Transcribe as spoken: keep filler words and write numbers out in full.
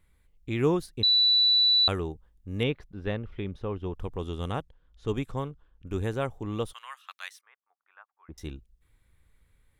Eros আৰু next gen ফিল্মছৰ যৌথ প্ৰযোজনাত ছবিখন দুহেজাৰ ষোল্ল চনৰ সাতাইশ মে'ত মুক্তি লাভ কৰিছিল।